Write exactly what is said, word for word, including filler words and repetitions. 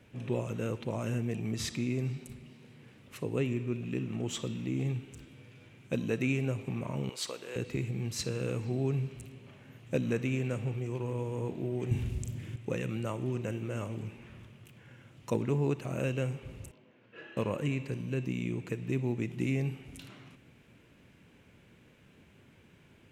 على طعام المسكين فويل للمصلين الذين هم عن صلاتهم ساهون الذين هم يراءون ويمنعون الماعون. قوله تعالى: أرأيت الذي يكذب بالدين